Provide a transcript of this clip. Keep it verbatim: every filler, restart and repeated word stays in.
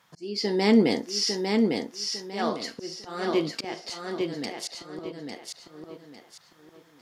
These amendments, these amendments, dealt with bonded debt, bonded debt, bonded debt, bonded debt.